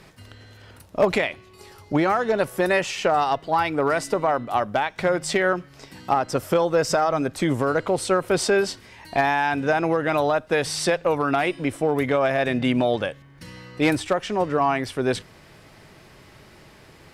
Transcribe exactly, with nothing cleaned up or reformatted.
Okay, we are going to finish uh, applying the rest of our, our back coats here uh, to fill this out on the two vertical surfaces, and then we're going to let this sit overnight before we go ahead and demold it. The instructional drawings for this